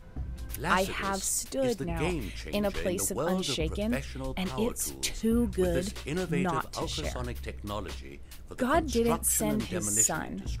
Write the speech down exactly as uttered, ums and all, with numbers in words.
I have stood now in a place of unshaken, and it's too good not to share. God didn't send his son